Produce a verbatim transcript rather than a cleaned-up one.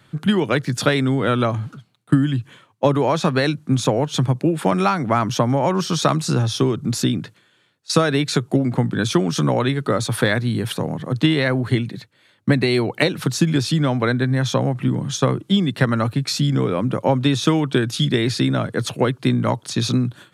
bliver rigtig træ nu, eller kølig, og du også har valgt en sort, som har brug for en lang, varm sommer, og du så samtidig har sået den sent, så er det ikke så god en kombination, så når det ikke at gøre sig færdig i efteråret. Og det er uheldigt. Men det er jo alt for tidligt at sige noget om, hvordan den her sommer bliver. Så egentlig kan man nok ikke sige noget om det. Om det er sået ti dage senere, jeg tror ikke, det er nok til sådan